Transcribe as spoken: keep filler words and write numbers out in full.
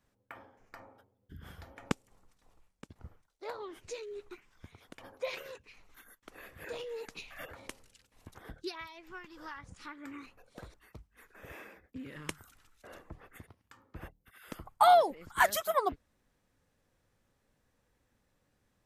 Oh, dang it. Dang it. Dang it. Yeah, I've already lost, haven't I? Yeah. Oh! I took him on the